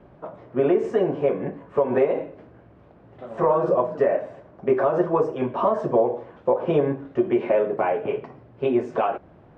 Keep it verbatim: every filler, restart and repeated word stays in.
releasing him from the throes of death, because it was impossible for him to be held by it. He is God.